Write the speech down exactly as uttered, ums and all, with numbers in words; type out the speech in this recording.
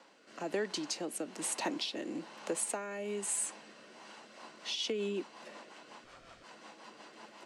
other details of this tension, the size, shape,